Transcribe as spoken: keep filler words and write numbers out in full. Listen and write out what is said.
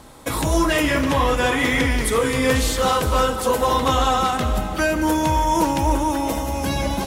خونه مادری توی شب تو با من بمون.